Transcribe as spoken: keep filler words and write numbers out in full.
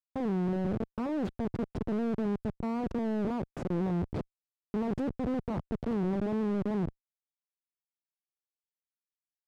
Oh, I was better to leave him for five more laps than that, and I did look at the team and then we went.